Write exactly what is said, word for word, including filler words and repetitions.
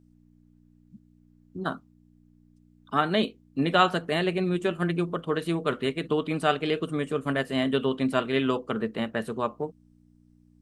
ना। हाँ नहीं, निकाल सकते हैं, लेकिन म्यूचुअल फंड के ऊपर थोड़ी सी वो करती है कि दो तीन साल के लिए कुछ म्यूचुअल फंड ऐसे हैं जो दो तीन साल के लिए लॉक कर देते हैं पैसे को आपको।